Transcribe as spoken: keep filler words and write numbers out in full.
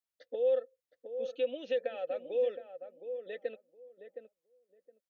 और उसके मुंह से कहा था गोल्ड, लेकिन लेकिन